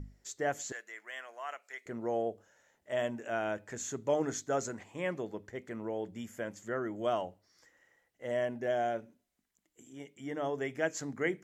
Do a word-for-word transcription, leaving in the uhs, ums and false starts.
Steph said they ran a lot of pick and roll, and because uh, Sabonis doesn't handle the pick and roll defense very well. And, uh, y- you know, they got some great